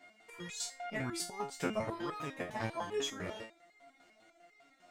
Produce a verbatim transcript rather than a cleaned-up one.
In response to the horrific attack on Israel,